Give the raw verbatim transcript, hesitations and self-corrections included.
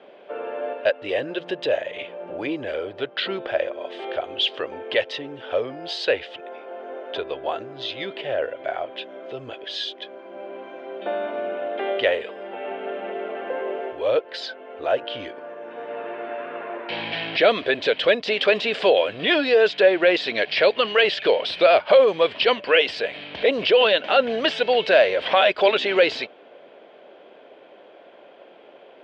At the end of the day, we know the true payoff comes from getting home safely to the ones you care about the most. Gale works like you. Jump into twenty twenty-four New Year's Day racing at Cheltenham Racecourse, the home of jump racing. Enjoy an unmissable day of high-quality racing.